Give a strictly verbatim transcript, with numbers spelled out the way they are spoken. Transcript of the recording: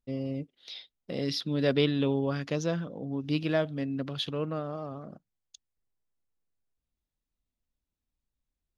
آه، اسمه ده بيل وهكذا، وبيجي لاعب من برشلونة.